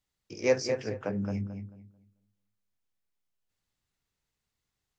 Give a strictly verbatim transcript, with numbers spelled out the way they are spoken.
Air से track करना है।